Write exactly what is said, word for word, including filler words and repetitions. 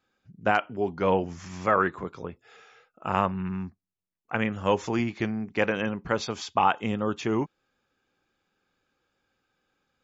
that will go very quickly. Um, I mean, hopefully he can get an impressive spot in or two.